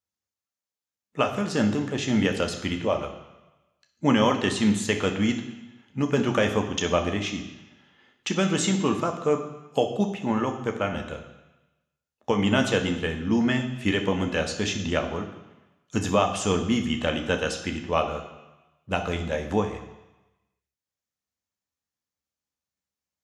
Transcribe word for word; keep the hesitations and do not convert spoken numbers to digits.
La fel se întâmplă și în viața spirituală. Uneori te simți secătuit nu pentru că ai făcut ceva greșit, ci pentru simplul fapt că ocupi un loc pe planetă. Combinația dintre lume, fire pământească și diavol îți va absorbi vitalitatea spirituală dacă îi dai voie.